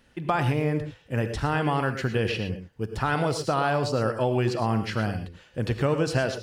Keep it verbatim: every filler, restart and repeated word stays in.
by hand in a time-honored tradition with timeless styles that are always on trend. And Tecovas has